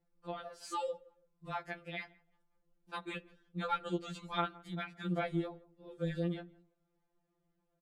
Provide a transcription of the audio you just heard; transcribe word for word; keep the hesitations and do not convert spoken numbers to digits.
gọi là sâu và cặn kẽ. Đặc biệt, nếu bạn đầu tư chứng khoán thì bạn cần phải hiểu về doanh nghiệp.